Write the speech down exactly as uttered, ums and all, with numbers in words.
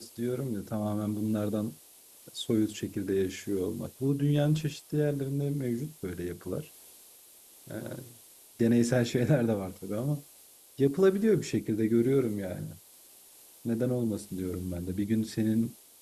diyorum ya tamamen bunlardan soyut şekilde yaşıyor olmak. Bu dünyanın çeşitli yerlerinde mevcut böyle yapılar. Ee, Deneysel şeyler de var tabii ama yapılabiliyor bir şekilde görüyorum yani. Neden olmasın diyorum ben de. Bir gün senin